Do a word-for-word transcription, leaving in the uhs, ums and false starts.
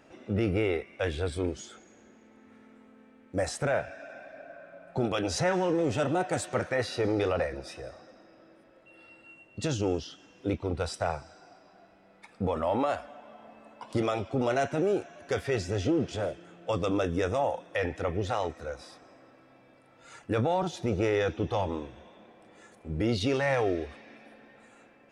digué a Jesús: «Mestre, convenceu el meu germà que es parteixi amb mi l'herència». Jesús li contestà: «Bon home, qui m'ha encomanat a mi que fes de jutge o de mediador entre vosaltres?» Llavors digué a tothom: «Vigileu,